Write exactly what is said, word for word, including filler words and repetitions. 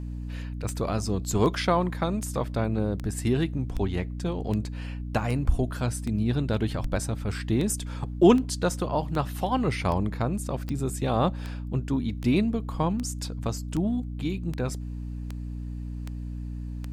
Dass du also zurückschauen kannst auf deine bisherigen Projekte und dein Prokrastinieren dadurch auch besser verstehst und dass du auch nach vorne schauen kannst auf dieses Jahr und du Ideen bekommst, was du gegen das